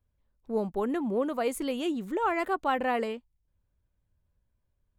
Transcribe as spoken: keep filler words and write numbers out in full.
உன் பொண்ணு மூணு வயசுலயே இவ்ளோ அழகா பாடுறாளே.